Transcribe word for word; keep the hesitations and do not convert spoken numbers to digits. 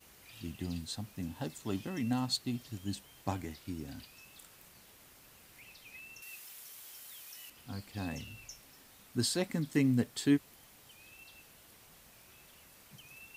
be doing something hopefully very nasty to this bugger here. Okay, the second thing that two